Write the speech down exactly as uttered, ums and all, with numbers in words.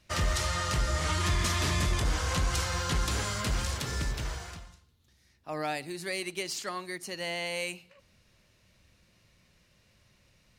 All right, who's ready to get stronger today?